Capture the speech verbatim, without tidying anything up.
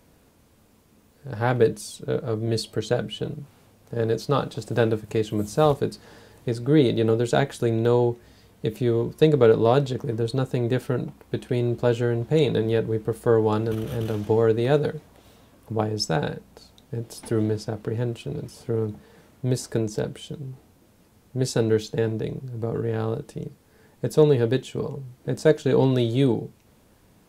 habits of misperception. And it's not just identification with self, it's, it's greed. You know, there's actually no, if you think about it logically, there's nothing different between pleasure and pain, and yet we prefer one and, and abhor the other. Why is that? It's through misapprehension, it's through misconception, misunderstanding about reality. It's only habitual. It's actually only you